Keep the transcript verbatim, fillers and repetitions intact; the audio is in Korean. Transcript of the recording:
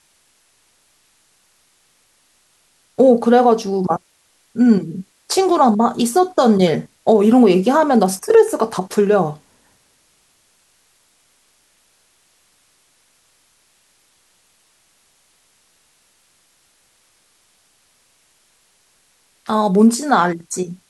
어, 그래가지고 막, 음, 친구랑 막 있었던 일, 어, 이런 거 얘기하면 나 스트레스가 다 풀려. 아, 뭔지는 알지.